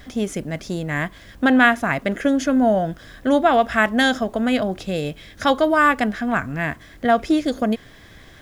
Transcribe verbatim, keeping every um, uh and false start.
ทีสิบนาทีนะมันมาสายเป็นครึ่งชั่วโมงรู้เปล่าว่าพาร์ทเนอร์เขาก็ไม่โอเคเขาก็ว่ากันข้างหลังอ่ะแล้วพี่คือคนที่